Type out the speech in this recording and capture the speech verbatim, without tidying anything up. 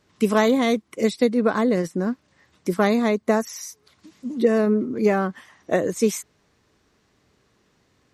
Die Freiheit steht über alles, ne? Die Freiheit, das, ähm, ja, äh, sich